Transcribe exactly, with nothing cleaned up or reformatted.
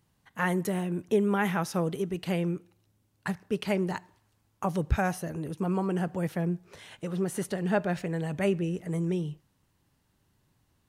And um, in my household, it became, I became that other person. It was my mum and her boyfriend. It was my sister and her boyfriend and her baby, and then me.